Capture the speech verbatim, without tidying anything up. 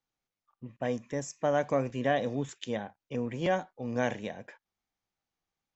Baitezpadakoak dira eguzkia, euria, ongarriak.